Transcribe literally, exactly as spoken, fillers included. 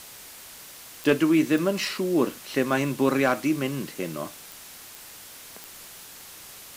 Dydw i ddim yn siŵr lle mae hi'n bwriadu mynd heno.